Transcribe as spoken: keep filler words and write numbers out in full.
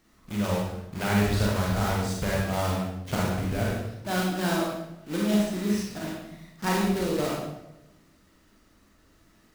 you know, ninety percent of my time is spent um, trying to be better. Now, now, let me ask you this time. How do you feel about